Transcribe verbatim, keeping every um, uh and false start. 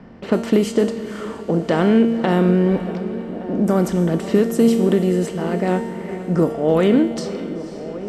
verpflichtet. Und dann ähm, neunzehnhundertvierzig wurde dieses Lager geräumt